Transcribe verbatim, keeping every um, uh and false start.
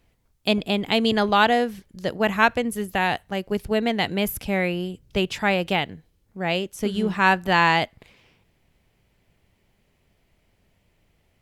And and I mean, a lot of the, what happens is that, like with women that miscarry, they try again, right? So mm-hmm. you have that